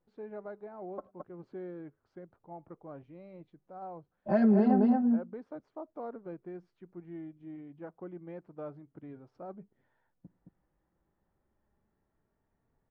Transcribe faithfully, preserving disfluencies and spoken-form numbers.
você já vai ganhar outro, porque você sempre compra com a gente e tal. É mesmo, mesmo. É bem satisfatório, velho, ter esse tipo de, de, de acolhimento das empresas, sabe?